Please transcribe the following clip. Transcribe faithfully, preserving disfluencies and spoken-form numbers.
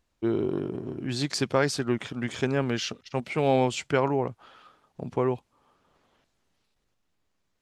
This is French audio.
Euh, Usyk, c'est pareil, c'est le- l'Ukrainien, mais ch- champion en super lourd, là, en poids lourd.